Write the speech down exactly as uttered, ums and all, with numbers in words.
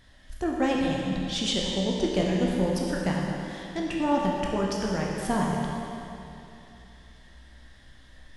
The right hand she should hold together the folds of her gown and draw them towards the right side.